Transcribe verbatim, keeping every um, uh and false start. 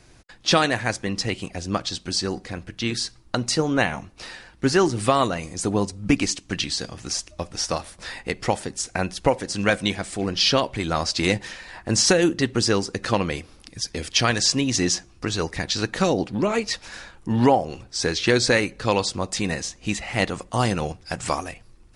China has been taking as much as Brazil can produce until now. Brazil's Vale is the world's biggest producer of the, of the stuff. It profits and its profits and revenue have fallen sharply last year, and so did Brazil's economy. If China sneezes, Brazil catches a cold, right? Wrong, says Jose Carlos Martinez. He's head of iron ore at Vale.